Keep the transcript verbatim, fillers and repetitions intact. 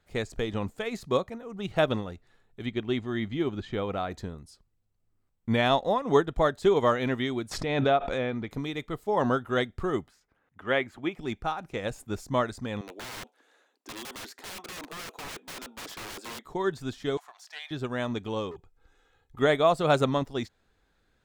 podcast page on Facebook, and it would be heavenly if you could leave a review of the show at iTunes. Now, onward to part two of our interview with stand-up and comedic performer Greg Proops. Greg's weekly podcast, The Smartest Man in the World, delivers comedy and political wit by the bushel as he records the show from stages around the globe. Greg also has a monthly